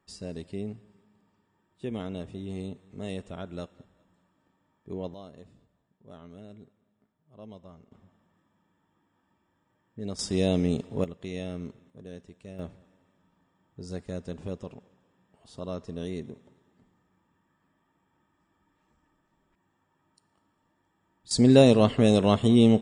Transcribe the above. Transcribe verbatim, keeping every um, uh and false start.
السالكين جمعنا فيه ما يتعلق بوظائف وأعمال رمضان من الصيام والقيام والاعتكاف وزكاة الفطر وصلاة العيد. بسم الله الرحمن الرحيم.